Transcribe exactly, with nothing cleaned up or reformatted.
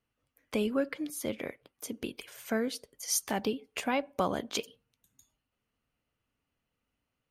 They were considered to be the first to study tribology.